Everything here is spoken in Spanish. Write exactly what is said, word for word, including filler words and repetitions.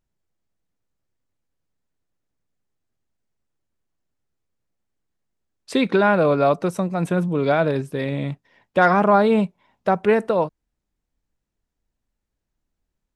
Sí, claro, la otra son canciones vulgares de te agarro ahí, te aprieto.